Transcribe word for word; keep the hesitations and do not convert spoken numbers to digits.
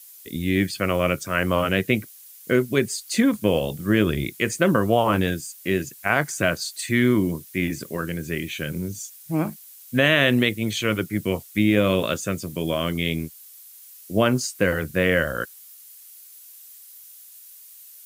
you've spent a lot of time on. I think it's twofold, really. It's number one is is access to these organizations, huh? Then making sure that people feel a sense of belonging once they're there.